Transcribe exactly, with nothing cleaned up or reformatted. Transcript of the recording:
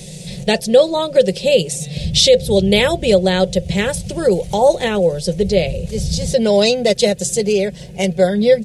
That's no longer the case. Ships will now be allowed to pass through all hours of the day. It's just annoying that you have to sit here and burn your